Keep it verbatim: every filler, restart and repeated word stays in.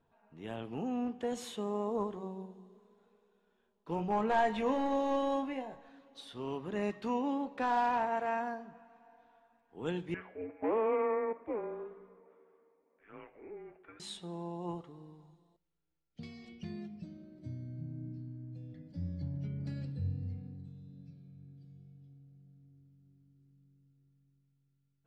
de algún tesoro, como la lluvia sobre tu cara, o el viejo mapa de algún tesoro.